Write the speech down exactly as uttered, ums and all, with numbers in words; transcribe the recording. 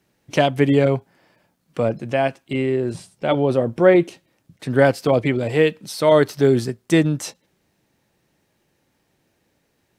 recap video. But that is that was our break. Congrats to all the people that hit. Sorry to those that didn't.